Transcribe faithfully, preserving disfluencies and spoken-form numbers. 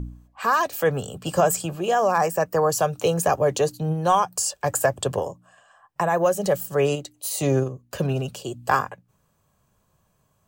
had for me because he realized that there were some things that were just not acceptable. And I wasn't afraid to communicate that.